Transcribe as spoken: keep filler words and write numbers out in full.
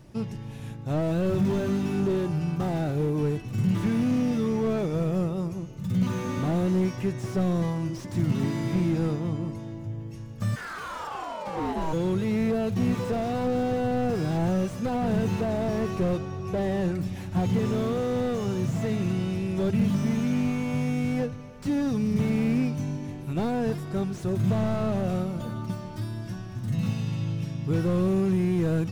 I have wended my way through the world, my naked songs to reveal. Only a guitar has my backup band. I can only sing what you feel to me. And I've come so far with only a